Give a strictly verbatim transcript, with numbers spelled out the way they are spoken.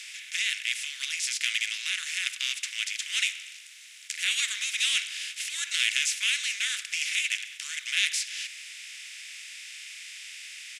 Then a full release is coming in the latter half of twenty twenty. However, moving on, Fortnite has finally nerfed the hated Brood Max.